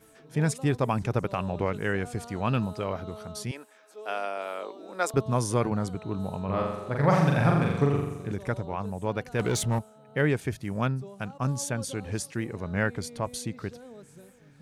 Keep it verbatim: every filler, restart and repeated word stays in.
في ناس كتير طبعا كتبت عن موضوع الاريا واحد وخمسين المنطقة واحد وخمسين، آه وناس بتنظر وناس بتقول مؤامرات، لكن واحد من أهم الكتب اللي اتكتبوا عن الموضوع ده كتاب اسمه Area واحد وخمسين An Uncensored History of America's Top Secret